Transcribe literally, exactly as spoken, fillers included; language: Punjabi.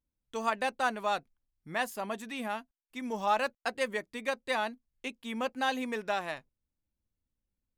ਤੁਹਾਡਾ ਧੰਨਵਾਦ! ਮੈਂ ਸਮਝਦੀ ਹਾਂ ਕਿ ਮੁਹਾਰਤ ਅਤੇ ਵਿਅਕਤੀਗਤ ਧਿਆਨ ਇੱਕ ਕੀਮਤ ਨਾਲ ਹੀ ਮਿਲਦਾ ਹੈ।